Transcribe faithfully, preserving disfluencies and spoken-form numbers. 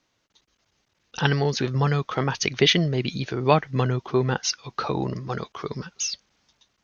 Animals with monochromatic vision may be either rod monochromats or cone monochromats.